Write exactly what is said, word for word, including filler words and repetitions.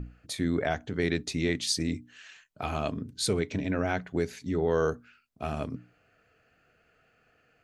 to activated T H C, um, so it can interact with your um,